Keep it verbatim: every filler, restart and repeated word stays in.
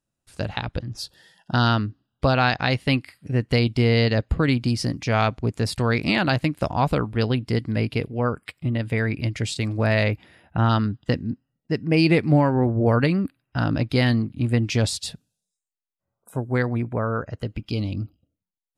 if that happens. Um, but I, I think that they did a pretty decent job with the story, and I think the author really did make it work in a very interesting way um, that that made it more rewarding. Um, again, even just for where we were at the beginning.